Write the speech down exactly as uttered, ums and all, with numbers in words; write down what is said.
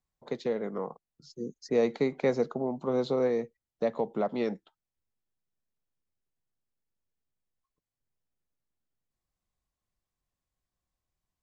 Qué chévere, ¿no? Sí, sí hay que, que hacer como un proceso de, de acoplamiento.